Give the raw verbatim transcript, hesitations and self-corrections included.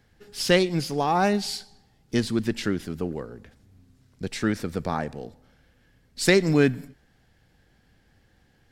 Satan's lies is with the truth of the Word, the truth of the Bible. Satan would